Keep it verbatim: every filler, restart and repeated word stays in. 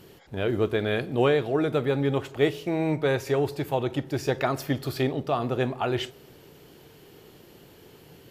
Ja, über deine neue Rolle, da werden wir noch sprechen. Bei Servus T V, da gibt es ja ganz viel zu sehen, unter anderem alle Spiele.